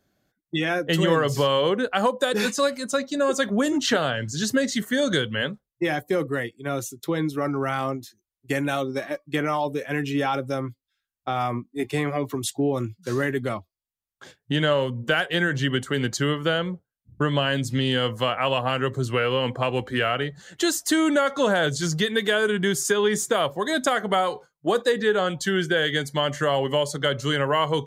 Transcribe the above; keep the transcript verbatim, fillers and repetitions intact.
Yeah, in twins. Your abode. I hope that it's like it's like you know it's like wind chimes. It just makes you feel good, man. Yeah, I feel great. You know, it's the twins running around, getting out of the getting all the energy out of them. Um, they came home from school and they're ready to go. You know, that energy between the two of them reminds me of uh, Alejandro Pozuelo and Pablo Piatti. Just two knuckleheads just getting together to do silly stuff. We're going to talk about what they did on Tuesday against Montreal. We've also got Julian Araujo